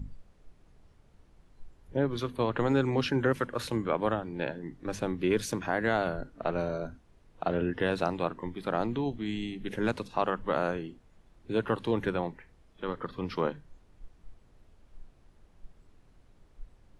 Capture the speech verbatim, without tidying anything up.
ايوه بالظبط، هو كمان الموشن جرافيك اصلا بيبقى عباره عن يعني مثلا بيرسم حاجه على على الجهاز عنده، على الكمبيوتر عنده، وبيخليها تتحرك بقى ي- زي كرتون كده، ممكن شبه كرتون شويه.